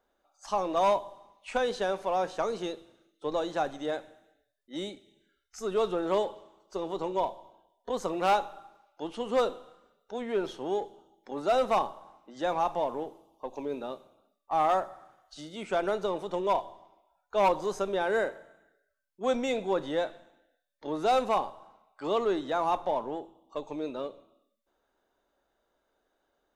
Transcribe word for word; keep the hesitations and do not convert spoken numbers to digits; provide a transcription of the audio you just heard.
倡导全县父老乡亲做到以下几点：一、自觉遵守政府通告，不生产、不储存、不运输、不燃放烟花爆竹和孔明灯；二、积极宣传政府通告，告知身边人文明过节，不燃放各类烟花爆竹和孔明灯。